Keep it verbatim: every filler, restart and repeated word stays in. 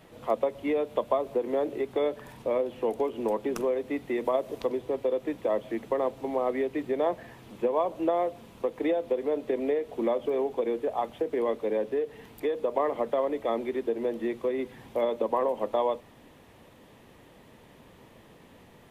ખાતાકીય તપાસ દરમિયાન એક શોકોઝ નોટિસ મળી હતી, તે બાદ કમિશનર તરફથી ચાર્જશીટ પણ આપવામાં આવી હતી, જેના જવાબના પ્રક્રિયા દરમિયાન તેમને ખુલાસો એવો કર્યો છે, આક્ષેપ એવા કર્યા છે કે દબાણ હટાવવાની કામગીરી દરમિયાન જે કોઈ દબાણો હટાવવા